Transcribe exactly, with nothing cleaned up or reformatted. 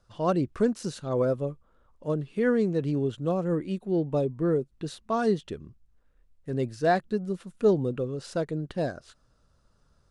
haughty princess, however, on hearing that he was not her equal by birth, despised him, and exacted the fulfilment of a second task.